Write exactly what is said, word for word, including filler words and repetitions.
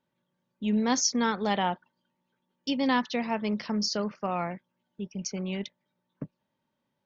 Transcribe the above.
"You must not let up, even after having come so far," he continued.